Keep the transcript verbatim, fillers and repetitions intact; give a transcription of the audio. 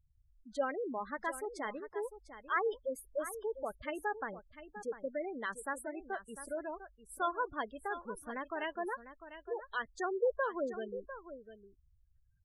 ଜଣେ ମହାକାଶଚାରୀଙ୍କୁ ଆଇଏସ୍ଏସ୍କୁ ପଠାଇବା ପାଇଁ ଯେତେବେଳେ ନାସା ସହିତ ଇସ୍ରୋର ସହଭାଗିତା ଘୋଷଣା କରାଗଲା, ମୁଁ ଆଚମ୍ବିତ ହୋଇଗଲି।